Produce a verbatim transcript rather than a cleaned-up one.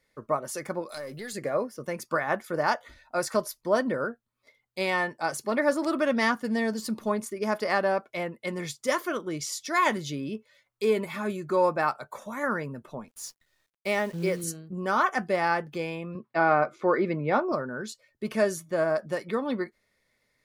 or brought us a couple uh, years ago. So thanks, Brad, for that. Uh, it's called Splendor. And uh, Splendor has a little bit of math in there. There's some points that you have to add up. And, and there's definitely strategy in how you go about acquiring the points. And mm. it's not a bad game uh, for even young learners, because the, the you're only re-